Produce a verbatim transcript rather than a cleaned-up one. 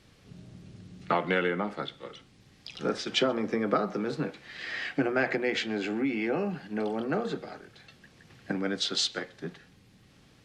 Not nearly enough, I suppose. That's the charming thing about them, isn't it? When a machination is real, no one knows about it. And when it's suspected,